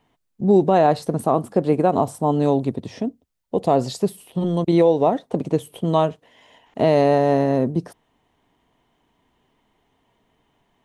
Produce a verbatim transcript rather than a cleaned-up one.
Bu bayağı işte mesela Anıtkabir'e giden Aslanlı yol gibi düşün. O tarz işte sütunlu bir yol var. Tabii ki de sütunlar eee, bir